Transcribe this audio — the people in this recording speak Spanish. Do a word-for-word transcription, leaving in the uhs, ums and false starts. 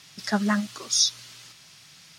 blancos.